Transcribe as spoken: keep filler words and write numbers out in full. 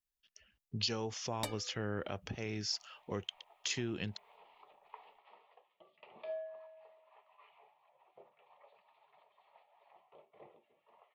Joe follows her a pace or two in